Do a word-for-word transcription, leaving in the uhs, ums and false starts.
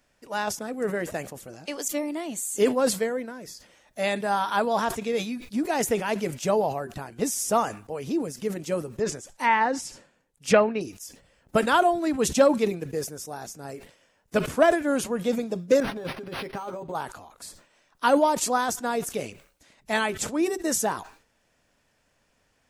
last night. We were very thankful for that. It was very nice. It was very nice. And uh, I will have to give it, you, you guys think I give Joe a hard time. His son, boy, he was giving Joe the business, as Joe needs. But not only was Joe getting the business last night, the Predators were giving the business to the Chicago Blackhawks. I watched last night's game, and I tweeted this out.